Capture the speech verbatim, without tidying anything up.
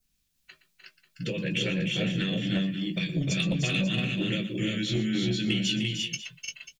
Dort entstanden Aufnahmen wie bei Unser Ballermann oder Böse, böse Mädchen.